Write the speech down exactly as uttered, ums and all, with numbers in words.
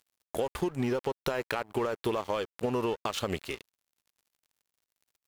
কঠোর নিরাপত্তায় কাঠগড়ায় তোলা হয় পনেরো আসামিকে।